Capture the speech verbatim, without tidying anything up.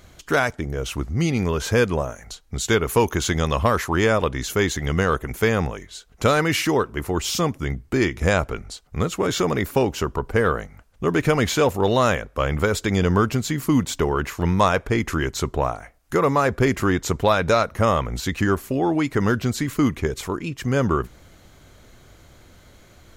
distracting us with meaningless headlines instead of focusing on the harsh realities facing American families. Time is short before something big happens, and that's why so many folks are preparing. They're becoming self-reliant by investing in emergency food storage from My Patriot Supply. Go to my patriot supply dot com and secure four-week emergency food kits for each member of